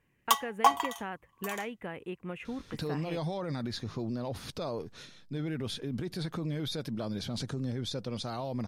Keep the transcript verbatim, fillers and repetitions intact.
अकाज़ई के साथ लड़ाई का एक मशहूर किस्सा है. Jag har den här diskussionen ofta. Nu är det då brittiska kungahuset, ibland är det svenska kungahuset, och de säger ja men